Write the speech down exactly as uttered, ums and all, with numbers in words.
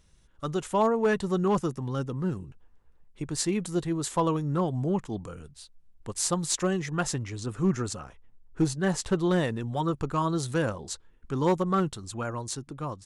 and that far away to the north of them lay the moon, he perceived that he was following no mortal birds, but some strange messengers of Hoodrasai, whose nest had lain in one of Pegana's vales, below the mountains whereon sit the gods.